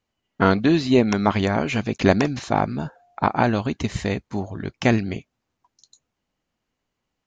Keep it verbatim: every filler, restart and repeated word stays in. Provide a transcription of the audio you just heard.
Un deuxième mariage avec la même femme a alors été fait pour le calmer.